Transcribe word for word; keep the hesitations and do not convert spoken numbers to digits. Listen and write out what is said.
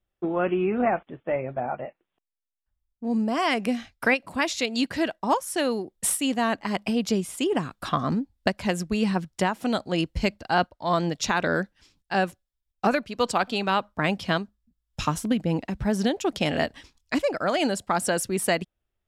What do you have to say about it? Well, Meg, great question. You could also see that at A J C dot com because we have definitely picked up on the chatter of other people talking about Brian Kemp possibly being a presidential candidate. I think early in this process, we said